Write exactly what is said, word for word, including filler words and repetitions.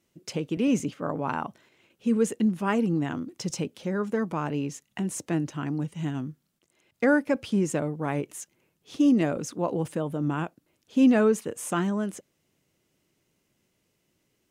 take it easy for a while. He was inviting them to take care of their bodies and spend time with him. Erica Pizzo writes, he knows what will fill them up. He knows that silence